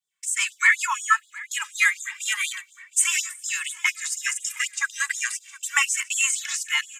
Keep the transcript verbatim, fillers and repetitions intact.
Say where you are, you know, your community. Say your food exercise affect your happiness. It makes it easier to spend.